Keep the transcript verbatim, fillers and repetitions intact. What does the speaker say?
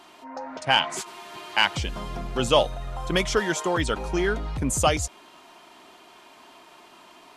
Task, action, result. To make sure your stories are clear, concise,